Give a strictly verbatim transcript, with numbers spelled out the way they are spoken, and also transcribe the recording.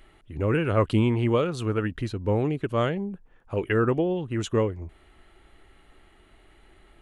You noted how keen he was with every piece of bone he could find, how irritable he was growing.